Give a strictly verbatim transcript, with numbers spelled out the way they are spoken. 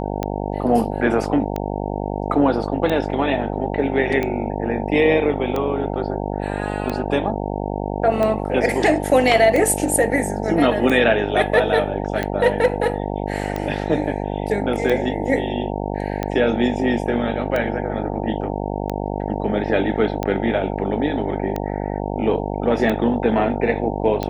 Como de esas, com- como esas compañías que manejan como que el, ve- el, el entierro, el velorio, todo ese, todo ese tema. Como Ya sé, po- funerarios, servicios sí, una funerarios. funeraria es la palabra, exactamente. Yo No sé si, qué. si, si has visto, si viste una campaña que sacaron hace poquito, un comercial y fue súper viral por lo mismo, porque lo, lo hacían con un tema entre jocoso